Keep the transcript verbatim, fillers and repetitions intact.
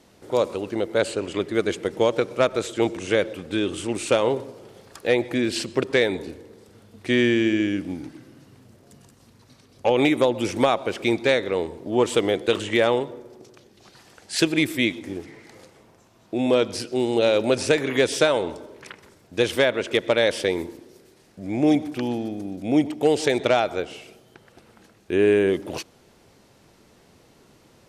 A última peça legislativa deste pacote trata-se de um projeto de resolução em que se pretende que, ao nível dos mapas que integram o orçamento da região, se verifique uma, uma, uma desagregação das verbas que aparecem muito, muito concentradas, eh,